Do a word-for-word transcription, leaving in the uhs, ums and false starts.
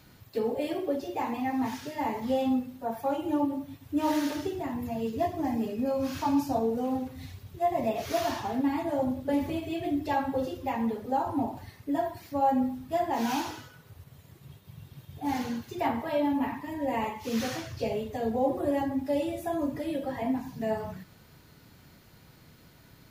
chủ yếu của chiếc đầm em đang mặc chính là gen và phối nhung. Nhung của chiếc đầm này rất là mịn luôn, không xù luôn, rất là đẹp, rất là thoải mái luôn. Bên phía phía bên trong của chiếc đầm được lót một lớp phên rất là mát. À, chiếc đầm của em đang mặc là dành cho các chị từ bốn mươi lăm ki lô gam đến sáu mươi ki lô gam đều có thể mặc được.